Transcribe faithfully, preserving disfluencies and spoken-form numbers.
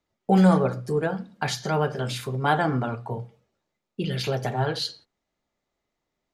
Una obertura es troba transformada en balcó, i les laterals